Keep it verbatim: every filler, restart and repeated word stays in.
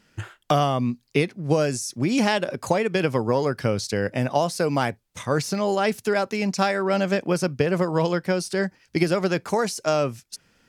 Um, it was, we had a, quite a bit of a roller coaster, and also my personal life throughout the entire run of it was a bit of a roller coaster, because over the course of